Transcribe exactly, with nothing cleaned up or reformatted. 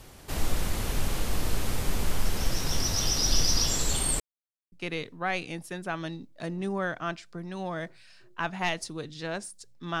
Get it right. And since I'm a, a newer entrepreneur, I've had to adjust my